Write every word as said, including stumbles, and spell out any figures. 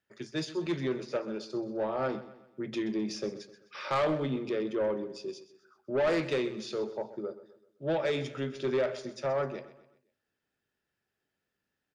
because this will give you understanding as to why we do these things, how we engage audiences, why are games so popular, what age groups do they actually target.